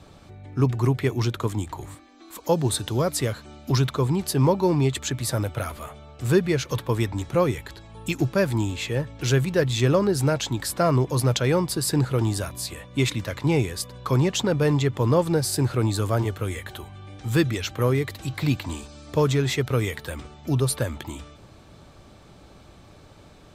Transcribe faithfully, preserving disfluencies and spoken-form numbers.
lub grupie użytkowników. W obu sytuacjach użytkownicy mogą mieć przypisane prawa. Wybierz odpowiedni projekt i upewnij się, że widać zielony znacznik stanu oznaczający synchronizację. Jeśli tak nie jest, konieczne będzie ponowne zsynchronizowanie projektu. Wybierz projekt i kliknij. Podziel się projektem. Udostępnij.